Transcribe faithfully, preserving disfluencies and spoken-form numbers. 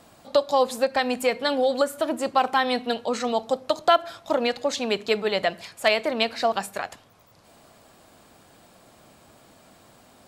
Ұлттық қауіпсіздік комитетінің облыстық департаментінің ұжымы құттықтап, құрмет қошеметке бөледі. Саят Ермек жалғастырады.